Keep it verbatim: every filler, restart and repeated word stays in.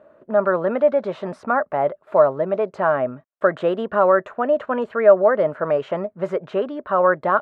Number limited edition smart bed for a limited time. For J D Power twenty twenty-three award information, visit j d power dot